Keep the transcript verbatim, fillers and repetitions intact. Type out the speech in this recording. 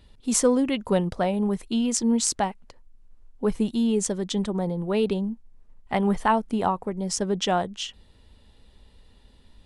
He saluted Gwynplaine with ease and respect, with the ease of a gentleman in waiting, and without the awkwardness of a judge.